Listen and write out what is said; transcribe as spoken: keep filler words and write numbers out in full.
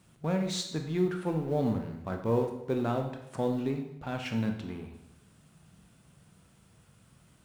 Where is the beautiful woman by both beloved fondly, passionately?